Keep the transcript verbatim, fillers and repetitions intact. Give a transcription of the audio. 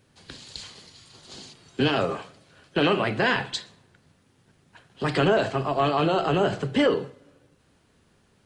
No. No, not like that. Like on Earth, on, on, on Earth, the pill.